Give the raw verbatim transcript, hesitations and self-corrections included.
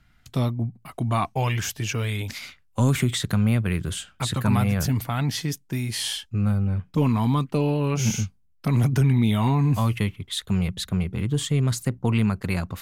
Αυτό ακουμπά όλη σου τη ζωή? Όχι, όχι, σε καμία περίπτωση. Από σε το καμία... κομμάτι της εμφάνισης, της... ναι, ναι. του ονόματος, mm-hmm. των αντωνυμιών. Όχι, όχι, όχι, σε καμία, σε καμία περίπτωση. Είμαστε πολύ μακριά από